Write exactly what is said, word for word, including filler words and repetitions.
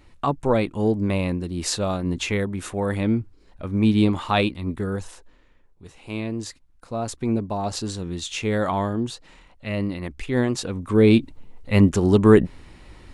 upright old man that he saw in the chair before him, of medium height and girth, with hands clasping the bosses of his chair arms and an appearance of great and deliberate